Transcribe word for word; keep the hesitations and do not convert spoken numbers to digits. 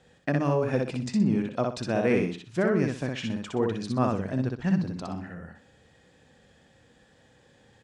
M O had continued up to that age very affectionate toward his mother and dependent on her.